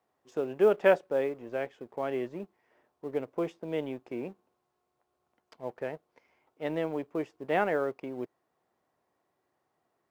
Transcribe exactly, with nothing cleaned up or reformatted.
So to do a test page is actually quite easy. We're going to push the menu key, okay, and then we push the down arrow key, which